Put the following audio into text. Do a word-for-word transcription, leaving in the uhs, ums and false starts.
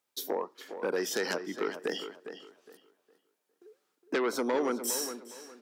for that I say happy birthday. There was a moment